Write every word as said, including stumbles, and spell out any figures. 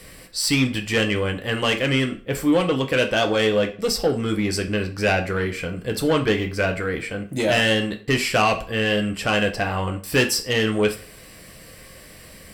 seemed genuine. And, like, I mean, if we wanted to look at it that way, like, this whole movie is an exaggeration. It's one big exaggeration. Yeah. And his shop in Chinatown fits in with